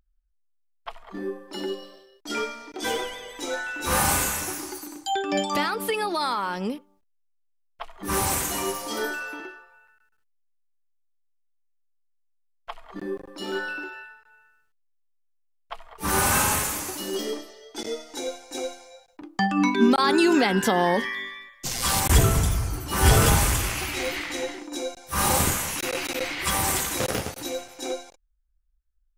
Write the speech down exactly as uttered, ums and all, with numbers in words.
Bouncing along. Monumental.